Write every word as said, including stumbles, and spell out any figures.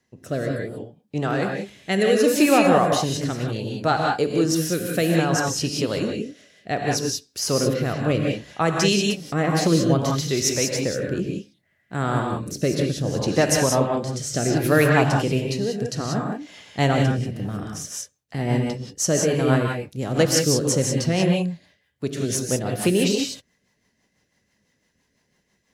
clerical, you know, and, and there was a few other options coming in, but it was for females particularly. That was sort of how it went. I did, I actually wanted to do speech therapy, um, speech pathology. That's what I wanted to study. It was very hard to get into at the time, and I didn't have the marks. And so then I, yeah, I left school at seventeen, which was when I finished.